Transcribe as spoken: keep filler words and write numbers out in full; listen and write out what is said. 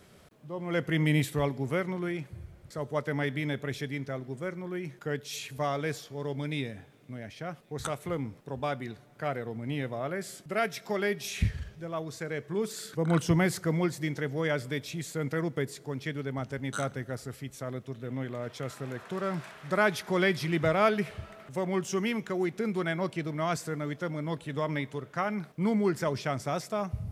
Domnule prim-ministru al Guvernului, sau poate mai bine președinte al Guvernului, căci v-a ales o Românie, nu-i așa? O să aflăm probabil care Românie v-a ales. Dragi colegi de la U S R Plus, vă mulțumesc că mulți dintre voi ați decis să întrerupeți concediul de maternitate ca să fiți alături de noi la această lectură. Dragi colegi liberali, vă mulțumim că uitându-ne în ochii dumneavoastră, ne uităm în ochii doamnei Turcan. Nu mulți au șansa asta.